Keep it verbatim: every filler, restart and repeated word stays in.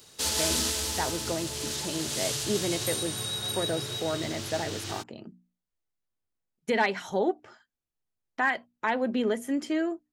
that was going to change it, even if it was for those four minutes that I was talking. Did I hope that I would be listened to?